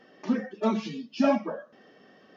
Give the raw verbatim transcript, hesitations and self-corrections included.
Quick Ocean Jumper.